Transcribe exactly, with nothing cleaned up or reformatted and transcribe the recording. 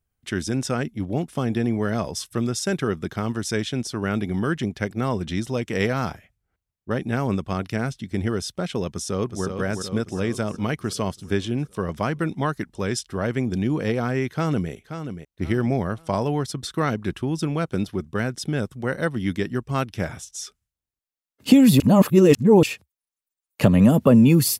Features insight you won't find anywhere else from the center of the conversation surrounding emerging technologies like A I. Right now in the podcast, you can hear a special episode where Brad Smith lays out Microsoft's vision for a vibrant marketplace driving the new A I economy. To hear more, follow or subscribe to Tools and Weapons with Brad Smith wherever you get your podcasts. Here's your Narfilet Grosh. Coming up on News